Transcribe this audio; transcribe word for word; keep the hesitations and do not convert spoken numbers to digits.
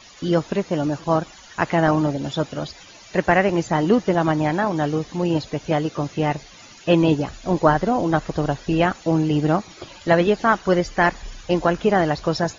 y ofrece lo mejor a cada uno de nosotros. Reparar en esa luz de la mañana, una luz muy especial, y confiar en ella. Un cuadro, una fotografía, un libro. La belleza puede estar en cualquiera de las cosas